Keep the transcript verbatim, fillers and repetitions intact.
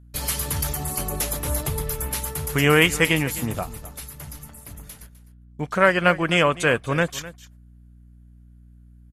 브이오에이 세계뉴스입니다. 우크라이나군이 어제 도네츠크